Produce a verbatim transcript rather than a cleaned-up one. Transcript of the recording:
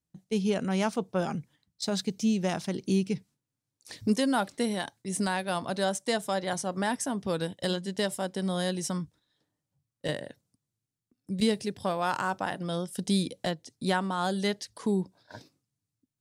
det her, når jeg får børn, så skal de i hvert fald ikke. Men det er nok det her, vi snakker om, og det er også derfor, at jeg er så opmærksom på det, eller det er derfor, at det er noget, jeg ligesom øh, virkelig prøver at arbejde med, fordi at jeg meget let kunne